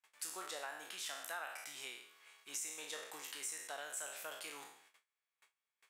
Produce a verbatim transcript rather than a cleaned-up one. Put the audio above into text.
को जलाने की क्षमता रखती है। ऐसे में जब कुछ गैसें तरल सल्फर के रूप